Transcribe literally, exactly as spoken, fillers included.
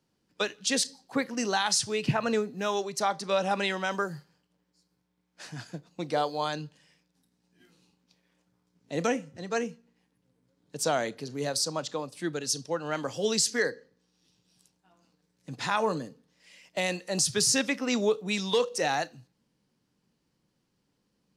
But just quickly last week, how many know what we talked about? How many remember? We got one. Anybody? Anybody? It's all right because we have so much going through, but it's important to remember Holy Spirit. Empowerment. Empowerment. And, and specifically what we looked at